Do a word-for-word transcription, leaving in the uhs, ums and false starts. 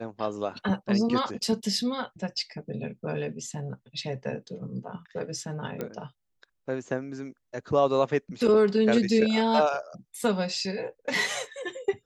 En fazla. Ha, o En zaman kötü. çatışma da çıkabilir böyle bir sen şeyde durumda, böyle bir senaryoda. Tabii sen bizim e, Cloud'a laf etmişsin Dördüncü kardeşi. Dünya Aa, Savaşı